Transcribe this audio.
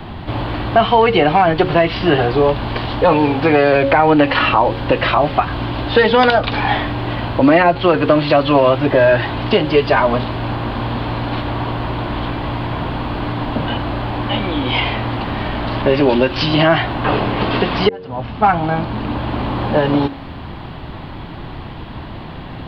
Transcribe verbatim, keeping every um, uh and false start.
那厚一点的话呢，就不太适合说用这个高温的烤的烤法。所以说呢，我们要做一个东西叫做这个间接加温。哎，这是我们的鸡哈，这鸡要怎么放呢？呃，你。